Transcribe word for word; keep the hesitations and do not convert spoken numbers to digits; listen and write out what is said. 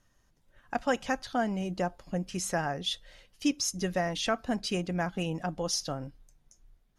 Après quatre années d'apprentissage, Phipps devint charpentier de marine à Boston.